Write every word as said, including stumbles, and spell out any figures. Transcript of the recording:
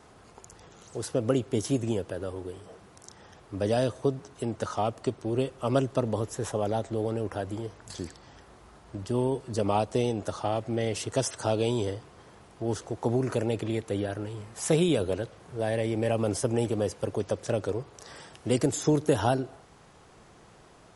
उसमें बड़ी पेचीदगियाँ पैदा हो गई हैं। बजाय ख़ुद इंतखाब के पूरे अमल पर बहुत से सवालात लोगों ने उठा दिए। जो जमातें इंतखाब में शिकस्त खा गई हैं वो उसको कबूल करने के लिए तैयार नहीं है। सही या गलत, ज़ाहिर है ये मेरा मनसब नहीं कि मैं इस पर कोई तबसरा करूं, लेकिन सूरत हाल